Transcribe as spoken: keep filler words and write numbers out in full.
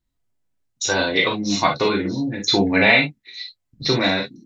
Giờ thì ông hỏi tôi đúng là chùm rồi đấy. Nói chung là